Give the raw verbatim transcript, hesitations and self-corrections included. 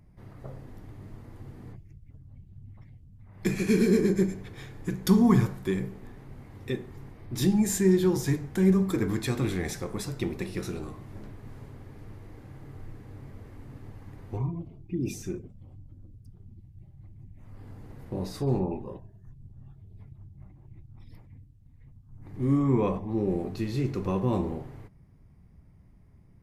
え、どうやって？え、人生上絶対どっかでぶち当たるじゃないですか。これさっきも言った気がするな。ワンピース。あ、そうなんだ。うーわ、もうジジイとババアの